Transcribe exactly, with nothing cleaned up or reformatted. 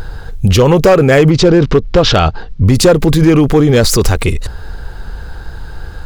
জনতার ন্যায় বিচারের প্রত্যাশা বিচারপতিদের উপরই ন্যস্ত থাকে।